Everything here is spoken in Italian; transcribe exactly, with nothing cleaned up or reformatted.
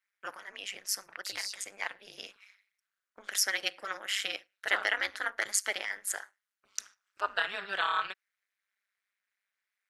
con amici, insomma, Sì, potete anche sì. segnarvi con persone che conosci, però è Certo. veramente una bella esperienza. Va bene, allora